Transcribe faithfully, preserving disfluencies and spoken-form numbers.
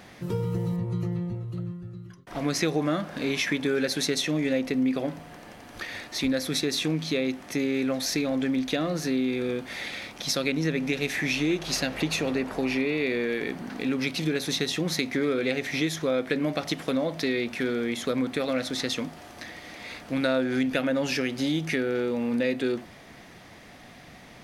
Alors moi c'est Romain et je suis de l'association United Migrants. C'est une association qui a été lancée en deux mille quinze et euh, qui s'organise avec des réfugiés qui s'impliquent sur des projets. Euh, et l'objectif de l'association, c'est que les réfugiés soient pleinement partie prenante et qu'ils soient moteurs dans l'association. On a une permanence juridique, euh, on aide